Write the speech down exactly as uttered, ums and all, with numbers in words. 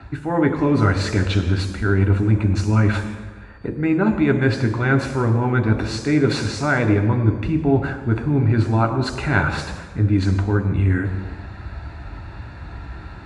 Before we close our sketch of this period of Lincoln's life, it may not be amiss to glance for a moment at the state of society among the people with whom his lot was cast in these important years.